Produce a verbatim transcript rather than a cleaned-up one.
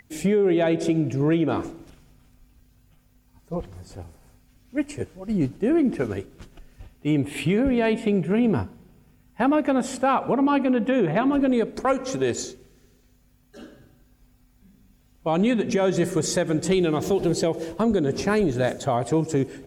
infuriating dreamer. I thought to myself, Richard, what are you doing to me? The infuriating dreamer. How am I going to start? What am I going to do? How am I going to approach this? Well, I knew that Joseph was seventeen, and I thought to myself, I'm going to change that title to